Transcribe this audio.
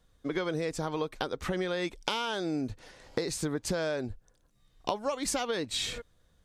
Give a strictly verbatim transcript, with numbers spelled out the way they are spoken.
McGovern here to have a look at the Premier League, and it's the return of Robbie Savage.